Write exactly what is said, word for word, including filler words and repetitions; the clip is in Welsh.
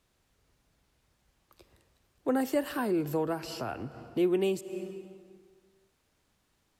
Wnaeth yr haul ddod allan, neu wnes...